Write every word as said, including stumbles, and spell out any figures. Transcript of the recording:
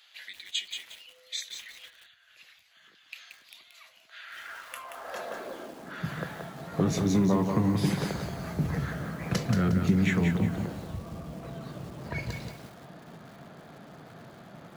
video çekeyim istedim. Burası bizim balkonumuz. Bayağı bir geniş oldu.